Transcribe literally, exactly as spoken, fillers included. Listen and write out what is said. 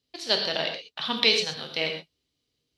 やつだったら半ページなので